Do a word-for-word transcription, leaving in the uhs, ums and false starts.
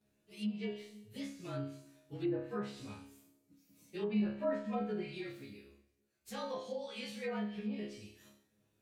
Egypt, this month will be the first month. It will be the first month of the year for you. Tell the whole Israelite community,